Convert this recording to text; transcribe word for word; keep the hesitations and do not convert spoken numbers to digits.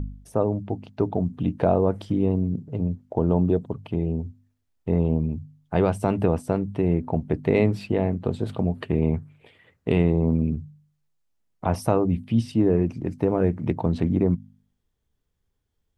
Ha estado un poquito complicado aquí en, en Colombia porque em, hay bastante, bastante competencia, entonces como que em, ha estado difícil el, el tema de, de conseguir em-